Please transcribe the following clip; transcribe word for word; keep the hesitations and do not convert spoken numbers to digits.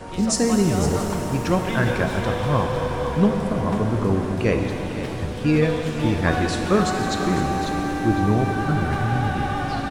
In sailing north, we dropped anchor at a harbour not far from the Golden Gate, and here he had his first experience with North American Indians.